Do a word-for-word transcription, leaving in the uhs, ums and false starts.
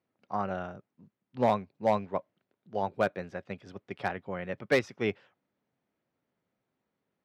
on a long, long, long weapons, I think is what the category in it. But basically,